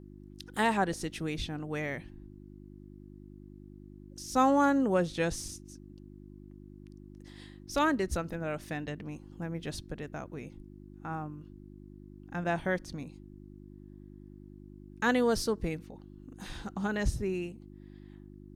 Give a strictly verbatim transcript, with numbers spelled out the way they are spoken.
I had a situation where someone was just someone did something that offended me. Let me just put it that way. Um, and that hurt me. And it was so painful. Honestly,